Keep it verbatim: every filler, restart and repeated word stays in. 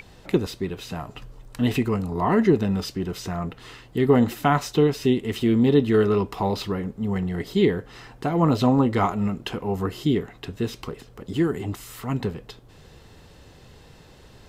the speed of sound. And if you're going larger than the speed of sound, you're going faster. See, if you emitted your little pulse right when you're here, that one has only gotten to over here, to this place, but you're in front of it.